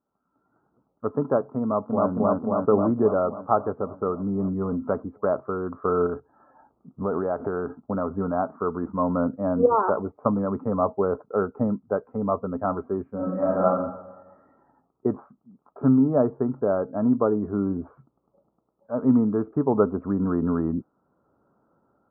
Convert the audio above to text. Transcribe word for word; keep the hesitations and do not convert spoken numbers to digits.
I think that came up when, when, when so we did a podcast episode, me and you and Becky Spratford for Lit Reactor when I was doing that for a brief moment, and yeah. that was something that we came up with, or came that came up in the conversation. And um, it's, to me, I think that anybody who's, I mean, there's people that just read and read and read.